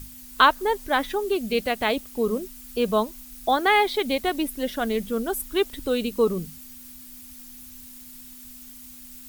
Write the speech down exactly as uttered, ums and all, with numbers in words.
আপনার প্রাসঙ্গিক data type করুন এবং অনায়াসে ডেটা বিশ্লেষণের জন্য স্ক্রিপ্ট তৈরি করুন।